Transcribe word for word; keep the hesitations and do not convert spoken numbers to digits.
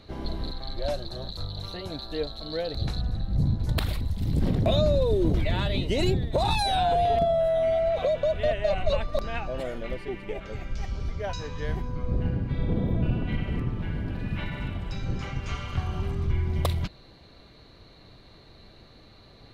Got it, huh? I see him still. I'm ready. Oh! Got him. Get him? Oh! Got him. Yeah, yeah, I knocked him out. Hold on, man. Let's see what you got there. What you got there, Jeremy?